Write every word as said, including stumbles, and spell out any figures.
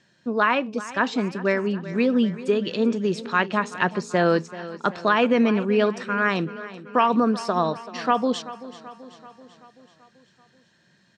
live discussions where we really dig into these podcast episodes, apply them in real time, problem solve, troubleshoot.